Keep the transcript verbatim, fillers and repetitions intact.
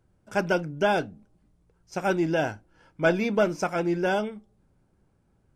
kadagdag sa kanila, maliban sa kanilang